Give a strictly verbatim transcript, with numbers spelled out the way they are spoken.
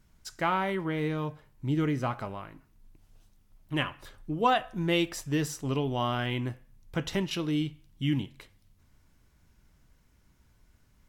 Skyrail Midorizaka line. Now, what makes this little line potentially unique?